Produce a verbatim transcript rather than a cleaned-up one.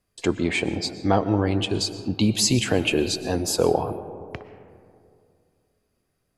distributions, mountain ranges, deep sea trenches, and so on.